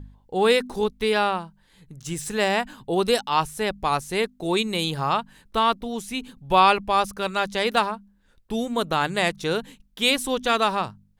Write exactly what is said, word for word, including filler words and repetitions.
ओए खोतेआ। जिसलै ओह्दे आस्सै-पास्सै कोई नेईं हा तां तूं उस्सी बाल पास करना चाहिदा हा। तूं मदानै च केह् सोचा दा हा?